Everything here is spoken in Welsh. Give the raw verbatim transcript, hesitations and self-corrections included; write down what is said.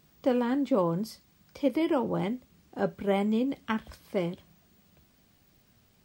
Dylan Jones, Tudur Owen, Y Brenin Arthur.